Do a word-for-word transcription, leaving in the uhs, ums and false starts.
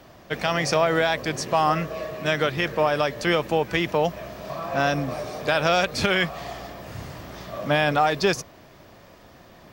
Coming, so I reacted, spun, and then I got hit by like three or four people, and that hurt too. Man, I just